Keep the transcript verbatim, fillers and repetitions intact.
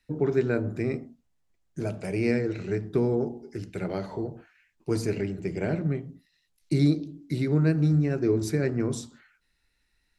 por delante la tarea, el reto, el trabajo, pues de reintegrarme. Y, y una niña de once años